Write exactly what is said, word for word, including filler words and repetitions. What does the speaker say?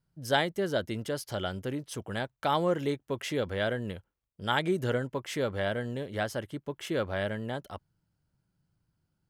जायत्या जातींच्या स्थलांतरीत सुकण्यांक कांवर लेक पक्षी अभयारण्य, नागी धरण पक्षी अभयारण्य ह्या सारकीं पक्षी अभयारण्यांत आपल्याक